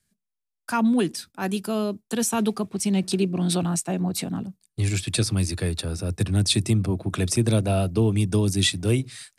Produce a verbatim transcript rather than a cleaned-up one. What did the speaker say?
cam mult. Adică trebuie să aducă puțin echilibru în zona asta emoțională. Nici nu știu ce să mai zic aici. S-a terminat și timpul cu clepsidra, dar două mii douăzeci și doi